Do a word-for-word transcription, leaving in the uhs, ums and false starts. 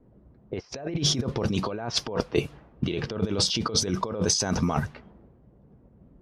Está dirigido por Nicolas Porte, director de Los chicos del coro de Saint-Marc.